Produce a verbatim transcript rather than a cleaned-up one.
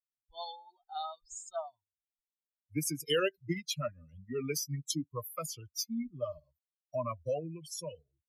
bowl of soul. This is Eric B. Turner, and you're listening to Professor T. Love on A Bowl of Soul